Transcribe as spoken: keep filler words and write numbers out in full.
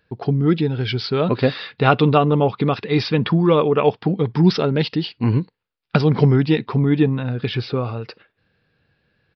Komödienregisseur. Okay. Der hat unter anderem auch gemacht Ace Ventura oder auch Bruce Allmächtig. Mhm. Also ein Komödie, Komödienregisseur halt.